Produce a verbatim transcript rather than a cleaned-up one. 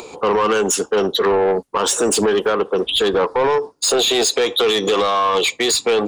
permanențe pentru asistență medicală pentru cei de acolo. Sunt și inspectorii de la șpiț